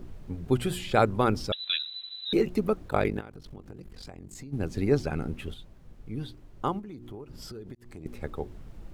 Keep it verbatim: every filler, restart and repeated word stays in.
بہٕ چھُس شادمان ییٚلہِ تہِ بہٕ کائناتس متعلق ساینسی نظریہ زانان چھُس یُس عملی طور ثٲبت کٔرتھ ہیٚکو۔